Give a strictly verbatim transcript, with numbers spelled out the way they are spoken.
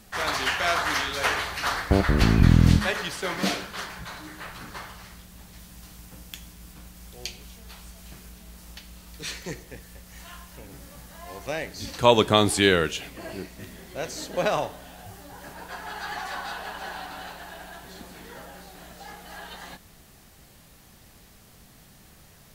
Thank you so much. Well, thanks. Call the concierge. That's swell.